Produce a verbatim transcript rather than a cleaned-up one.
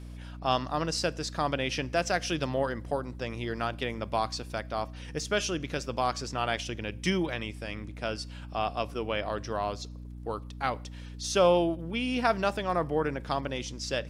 Um, I'm going to set this combination. That's actually the more important thing here, not getting the box effect off, especially because the box is not actually going to do anything because uh, of the way our draws worked out. So we have nothing on our board in a combination set